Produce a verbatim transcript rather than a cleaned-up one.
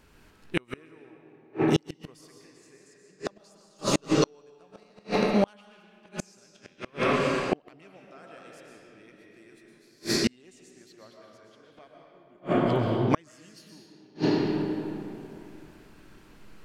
Eu vejo, e, e para você crescer, você tem que estar mostrando a vida toda e tal, mas eu não acho interessante. Então, a minha vontade é escrever textos, e esses textos que eu acho interessante levar para o público. Mas isso